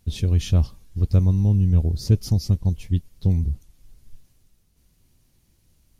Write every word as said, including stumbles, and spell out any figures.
Monsieur Richard, votre amendement numéro sept cent cinquante-huit tombe.